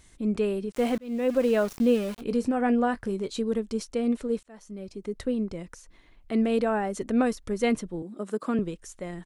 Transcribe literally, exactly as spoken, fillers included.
Indeed, if there had been nobody else near, it is not unlikely that she would have disdainfully fascinated the 'tween decks, and made eyes at the most presentable of the convicts there.